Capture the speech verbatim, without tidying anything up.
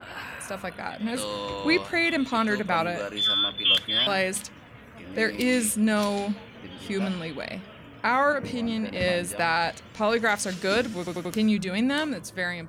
Stuff like that. And was, so, we prayed and pondered about it. Realized there is no humanly way. Our opinion is that polygraphs are good. We'll continue doing them. It's very important.